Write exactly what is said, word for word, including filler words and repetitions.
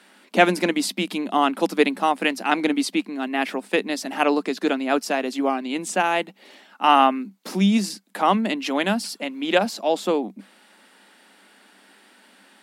Kevin's going to be speaking on cultivating confidence. I'm going to be speaking on natural fitness and how to look as good on the outside as you are on the inside. Um, please come and join us and meet us. Also,